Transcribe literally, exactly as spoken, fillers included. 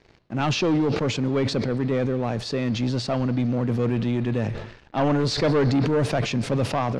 And I'll show you a person who wakes up every day of their life saying, Jesus, I want to be more devoted to you today. I want to discover a deeper affection for the Father.